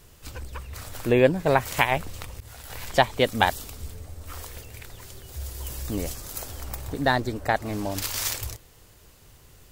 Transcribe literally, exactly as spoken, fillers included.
lươn nó là khái chặt tiệt bạt nè đan chừng cắt ngày mòn